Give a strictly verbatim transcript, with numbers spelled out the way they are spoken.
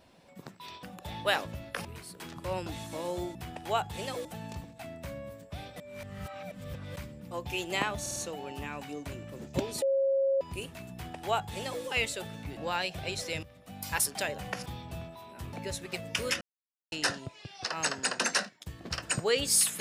Well, here's a combo. What? You know. Okay, now, so we're now building composer. Okay, what? You know why you're so confused? Why I used them as a title? Because we can put a um waste